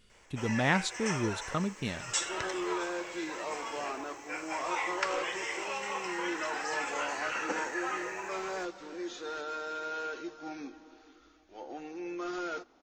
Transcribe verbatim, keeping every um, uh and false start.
to the Master who has come again.